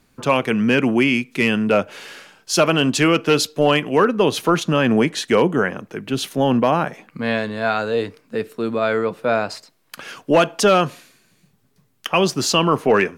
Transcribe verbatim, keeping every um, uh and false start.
We're talking midweek and uh, seven and two at this point. Where did those first nine weeks go, Grant? They've just flown by. Man, yeah, they, they flew by real fast. What? Uh, how was the summer for you?